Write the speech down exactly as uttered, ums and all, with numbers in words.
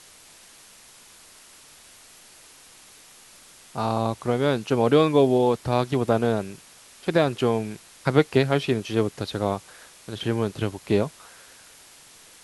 아, 그러면 좀 어려운 거부터 하기보다는 최대한 좀 가볍게 할 수 있는 주제부터 제가 먼저 질문을 드려볼게요.